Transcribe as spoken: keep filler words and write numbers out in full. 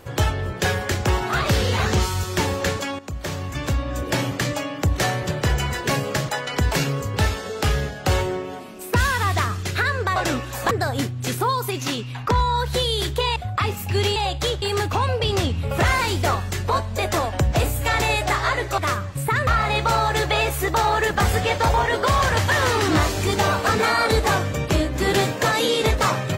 バスケットボールゴールフマクドナルド